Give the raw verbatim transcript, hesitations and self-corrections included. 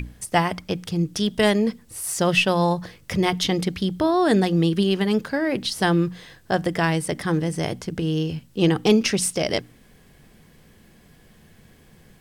that it can deepen social connection to people and like maybe even encourage some of the guys that come visit to be, you know, interested.